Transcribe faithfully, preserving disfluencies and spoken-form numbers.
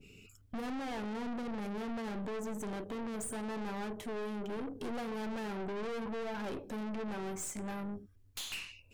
Nyama ya ng'ombe na nyama ya mbuzi zinapendwa sana na watu wengi, ila nyama ya nguruwe huwa haipendwi na Waislamu.